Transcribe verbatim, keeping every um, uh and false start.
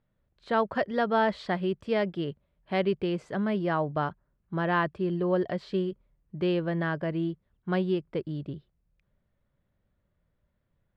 ꯆꯥꯎꯈꯠꯂꯕ ꯁꯥꯍꯤꯇ꯭ꯌꯒꯤ ꯍꯦꯔꯤꯇꯦꯖ ꯑꯃ ꯌꯥꯎꯕ ꯃꯔꯥꯊꯤ ꯂꯣꯜ ꯑꯁꯤ ꯗꯦꯕꯅꯥꯒꯔꯤ ꯃꯌꯦꯛꯇ ꯏꯔꯤ꯫